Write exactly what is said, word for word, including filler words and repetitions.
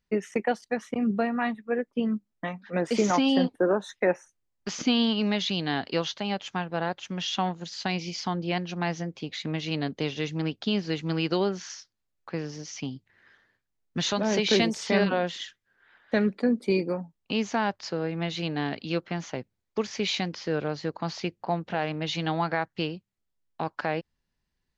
se aqueles estivessem bem mais baratinho, né? Mas assim, Sim, novecentos euros, esquece. sim, imagina, eles têm outros mais baratos, mas são versões e são de anos mais antigos. Imagina, desde dois mil e quinze, dois mil e doze, coisas assim. Mas são de Ai, pois isso seiscentos é, euros. é muito antigo. Exato, imagina. E eu pensei, por seiscentos euros eu consigo comprar, imagina, um H P, ok?